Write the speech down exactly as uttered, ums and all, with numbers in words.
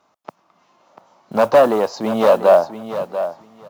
наталья свинья да